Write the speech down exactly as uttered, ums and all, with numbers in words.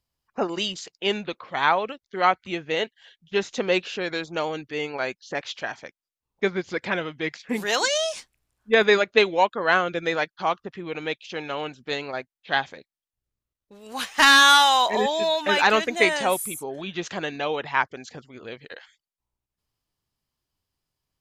police in the crowd throughout the event just to make sure there's no one being like sex trafficked because it's a kind of a big thing. Really? Yeah, they like they walk around and they like talk to people to make sure no one's being like trafficked. Wow. And it's just, Oh and my I don't think they tell goodness. people. We just kind of know it happens because we live here.